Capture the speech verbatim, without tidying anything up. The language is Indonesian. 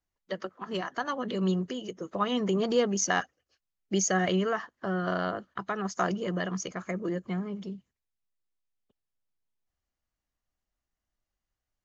dapat penglihatan apa dia mimpi gitu. Pokoknya intinya dia bisa bisa inilah uh, apa nostalgia bareng si kakek buyutnya lagi.